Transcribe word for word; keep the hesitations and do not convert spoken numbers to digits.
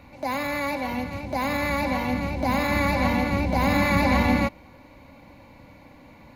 Saturn, Saturn, Saturn, Saturn.